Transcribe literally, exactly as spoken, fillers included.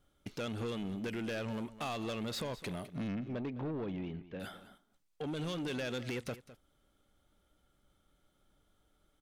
hitta en hund där du lär honom alla de här sakerna. Mm. Men det går ju inte. Om en hund är lärd att leta